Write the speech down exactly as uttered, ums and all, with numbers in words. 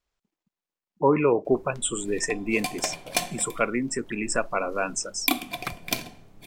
Hoy lo ocupan sus descendientes, y su jardín se utiliza para danzas.